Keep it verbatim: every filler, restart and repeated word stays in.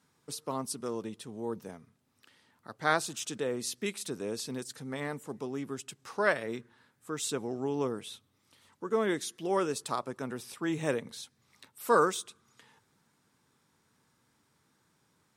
responsibility toward them. Our passage today speaks to this in its command for believers to pray for civil rulers. We're going to explore this topic under three headings. First,